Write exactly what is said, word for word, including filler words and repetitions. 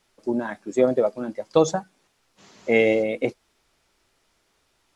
vacuna, exclusivamente vacuna antiaftosa. Eh,